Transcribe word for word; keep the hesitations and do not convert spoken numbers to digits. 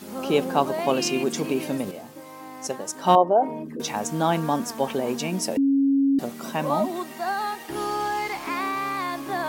key of Cava quality, which will be familiar. So there's Cava, which has nine months bottle aging, so it's Crémant.